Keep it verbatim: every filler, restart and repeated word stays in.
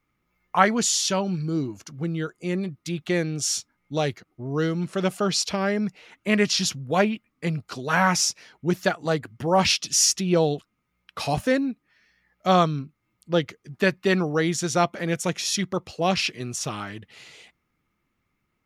I was so moved when you're in Deacon's like room for the first time and it's just white and glass with that like brushed steel coffin, um, like that then raises up and it's like super plush inside.